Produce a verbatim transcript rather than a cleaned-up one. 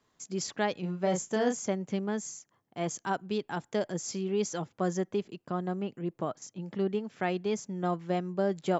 described investor sentiments as upbeat after a series of positive economic reports, including Friday's November job